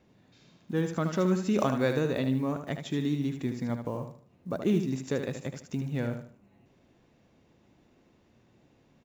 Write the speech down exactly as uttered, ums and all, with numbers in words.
There is controversy on whether the animal actually lived in Singapore, but it is listed as extinct here.